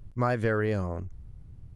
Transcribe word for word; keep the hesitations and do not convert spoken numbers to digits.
My very own.